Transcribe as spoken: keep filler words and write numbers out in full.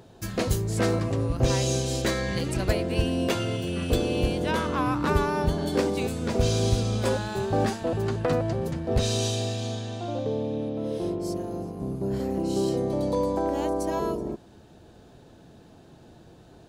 So hush, little baby, don't you so hush, little